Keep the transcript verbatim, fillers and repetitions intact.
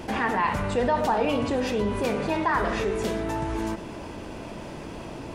看来，觉得怀孕就是一件天大的事情。